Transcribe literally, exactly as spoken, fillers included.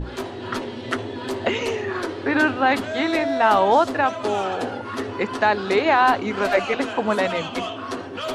Pero Raquel es la otra, po. Está Lea y Raquel es como la enemiga.